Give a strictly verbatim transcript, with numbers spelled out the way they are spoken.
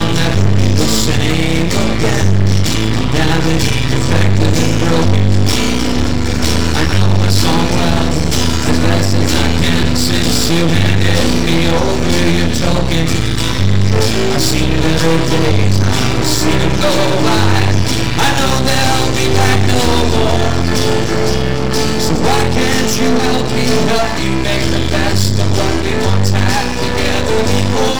the same again. Damaged, defective and broken. I know my song well, as best as I can, since you handed me over your token. I've seen better days, I've seen them go by. I know they'll be back no more. So why can't you help me, help me make the best of what we once had together before?